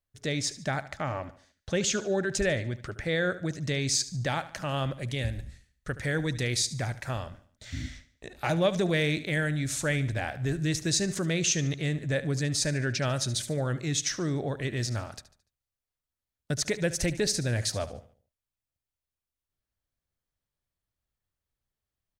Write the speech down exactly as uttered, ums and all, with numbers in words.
dace dot com. Place your order today with prepare with dace dot com. Again, prepare with dace dot com. I love the way, Aaron, you framed that. This, this information in, that was in Senator Johnson's form is true or it is not. Let's get, let's take this to the next level.